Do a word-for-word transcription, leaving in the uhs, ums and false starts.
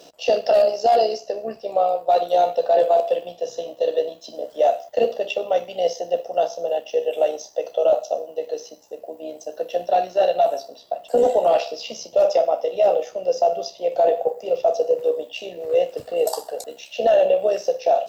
Centralizarea este ultima variantă care va permite să interveniți imediat. Cred că cel mai bine este să depun asemenea cereri la inspectorat sau unde găsiți de cuvință, că centralizare n-aveți cum să faceți. Că nu cunoașteți și situația materială și unde s-a dus fiecare copil față de domiciliu, et cetera, et cetera. Deci cine are nevoie să ceară.